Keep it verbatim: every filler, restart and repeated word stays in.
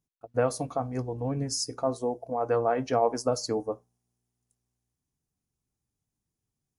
Adelson Camilo Nunes se casou com Adelaide Alves da Silva.